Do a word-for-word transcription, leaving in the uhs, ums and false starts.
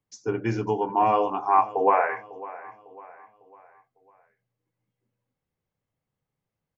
that are visible a mile and a half away.